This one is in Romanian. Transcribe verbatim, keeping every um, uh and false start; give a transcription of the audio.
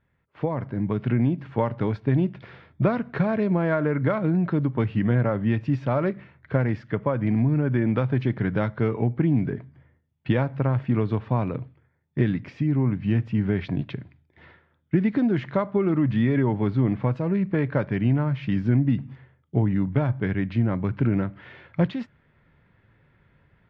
foarte îmbătrânit, foarte ostenit, dar care mai alerga încă după himera vieții sale, care îi scăpa din mână de îndată ce credea că o prinde. Piatra filozofală, elixirul vieții veșnice. Ridicându-și capul, rugierii o văzu în fața lui pe Caterina și zâmbi. O iubea pe regina bătrână. Acest